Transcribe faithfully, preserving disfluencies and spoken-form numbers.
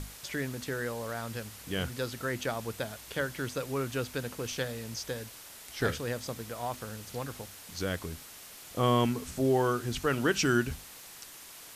pedestrian material around him. Yeah. He does a great job with that. Characters that would have just been a cliche instead sure. actually have something to offer, and it's wonderful. Exactly. Um, for his friend Richard,